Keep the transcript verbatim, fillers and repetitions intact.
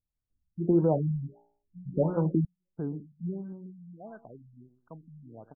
Công ty về chẳng công ty sự muốn muốn là tại vì công ty là cái